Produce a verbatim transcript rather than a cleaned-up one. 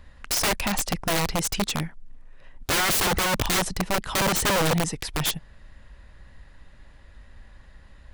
sarcastically at his teacher. There was something positively condescending in his expression.